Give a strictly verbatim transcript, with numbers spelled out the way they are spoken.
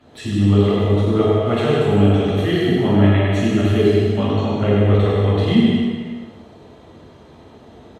címnyugatra pont hu-ra, vagy hagyj kommentet a Facebookon, melynek címe facebook pont com per nyugatra pont hi.